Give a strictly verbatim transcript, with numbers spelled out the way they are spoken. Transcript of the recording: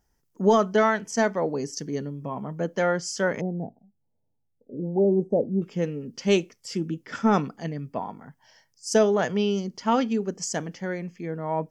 Well, there aren't several ways to be an embalmer, but there are certain ways that you can take to become an embalmer. So let me tell you what the cemetery and funeral